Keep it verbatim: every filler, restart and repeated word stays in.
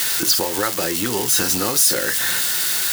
Well, Rabbi Yule says no, sir.